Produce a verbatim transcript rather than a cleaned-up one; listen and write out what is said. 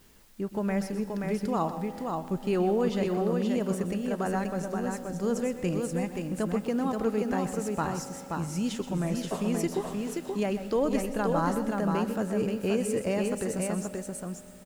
e o comércio, e o comércio virtual, virtual, porque hoje a economia você tem que trabalhar com as duas, com as duas vertentes, né? Então, por que não então, aproveitar não esse espaço? espaço? Existe o comércio Existe físico, físico, e aí todo e esse aí trabalho de também fazer esse, essa prestação, essa prestação